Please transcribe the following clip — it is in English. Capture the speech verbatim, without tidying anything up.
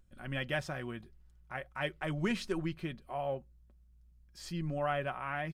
I mean, I guess I would, I, I, I wish that we could all see more eye to eye